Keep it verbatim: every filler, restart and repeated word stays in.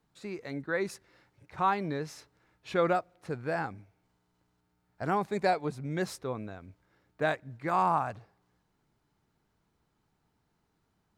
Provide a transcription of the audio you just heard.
mercy and grace and kindness showed up to them. And I don't think that was missed on them, that God